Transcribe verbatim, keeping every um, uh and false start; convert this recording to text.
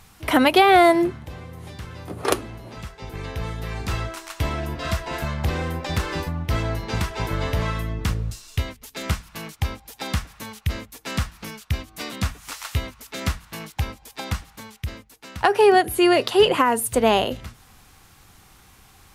Come again! Okay, let's see what Kate has today.